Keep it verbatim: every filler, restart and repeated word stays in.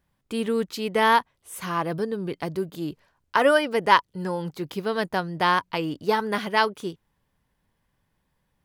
ꯇꯤꯔꯨꯆꯤꯗ ꯁꯥꯔꯕ ꯅꯨꯃꯤꯠ ꯑꯗꯨꯒꯤ ꯑꯔꯣꯏꯕꯗ ꯅꯣꯡ ꯆꯨꯈꯤꯕ ꯃꯇꯝꯗ ꯑꯩ ꯌꯥꯝꯅ ꯍꯔꯥꯎꯈꯤ꯫